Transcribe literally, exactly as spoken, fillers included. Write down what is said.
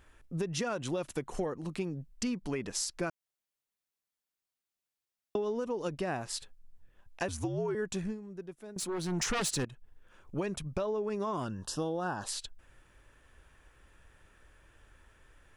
The judge left the court looking deeply disgusted, though a little aghast, as the lawyer to whom the defense was entrusted went bellowing on to the last.